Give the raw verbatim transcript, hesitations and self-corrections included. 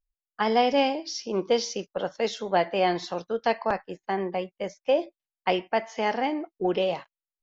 Hala ere, sintesi-prozesu batean sortutakoak izan daitezke aipatzearren urea.